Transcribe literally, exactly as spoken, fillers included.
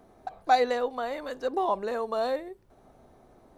ไปเร็วไหมมันจะผอมเร็วไหม